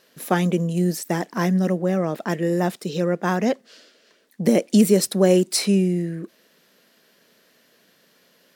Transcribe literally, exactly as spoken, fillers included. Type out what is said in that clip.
finding news that I'm not aware of. I'd love to hear about it. The easiest way to